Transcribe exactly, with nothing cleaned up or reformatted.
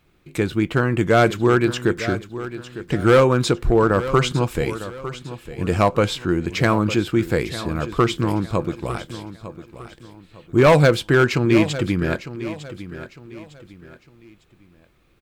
As we turn to God's Word and Scripture to grow and support our personal faith and to help us through the challenges we face in our personal and public lives. We all have spiritual needs to be met.